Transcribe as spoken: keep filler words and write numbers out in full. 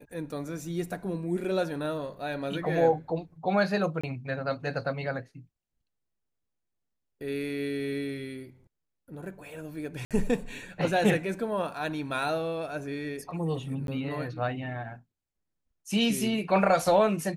Entonces sí está como muy relacionado. Además ¿Y de que cómo, cómo, cómo es el opening de, Tata- de Tatami Galaxy? eh, no recuerdo, fíjate. O sea, sé que es como animado, así. Es como dos eh, mil No, no, diez vaya. Sí, sí, sí. con razón.